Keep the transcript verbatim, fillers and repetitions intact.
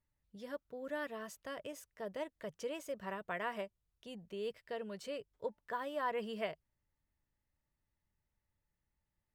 यह पूरा रास्ता इस कदर कचरे से भरा पड़ा है कि देख कर मुझे उबकाई आ रही है।